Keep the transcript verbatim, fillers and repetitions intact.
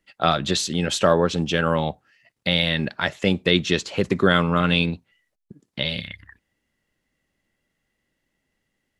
uh, just, you know, Star Wars in general. And I think they just hit the ground running. And